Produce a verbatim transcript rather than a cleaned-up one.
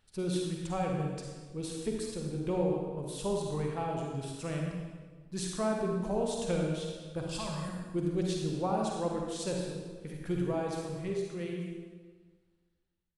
Thus retirement was fixed on the door of Salisbury House in the Strand, described in coarse terms the horror with which the wise Robert Cecil, if he could rise from his grave,